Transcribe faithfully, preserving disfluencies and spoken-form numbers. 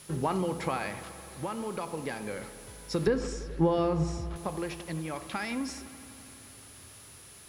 One more try, one more doppelganger. So this was published in New York Times.